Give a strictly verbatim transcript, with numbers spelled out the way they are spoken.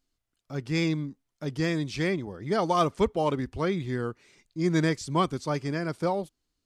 a game again in January. You got a lot of football to be played here in the next month. It's like an N F L